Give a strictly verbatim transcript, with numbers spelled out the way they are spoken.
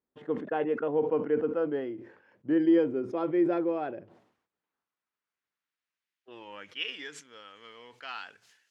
acho que eu ficaria com a roupa preta também. Beleza, sua vez agora. Pô, que isso, meu, meu cara.